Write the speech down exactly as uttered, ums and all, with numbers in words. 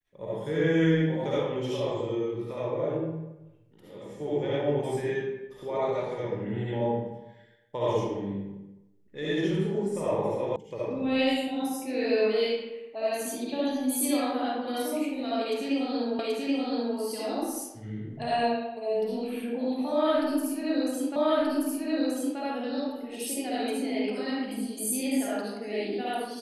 Après, en termes de charge de, de travail, il faut vraiment bosser trois quatre heures minimum par journée. Et je trouve que ça va, ça va, ça va. Ouais, je pense que ouais, euh, c'est hyper difficile. Enfin, pour l'instant, je fais ma maîtrise en, maîtrise en neurosciences. Mhm. Euh, donc, je comprends un tout petit peu, mais aussi pas, un tout petit peu, mais aussi pas vraiment, parce que je sais que la médecine, elle est quand même plus difficile. C'est un truc euh, hyper difficile.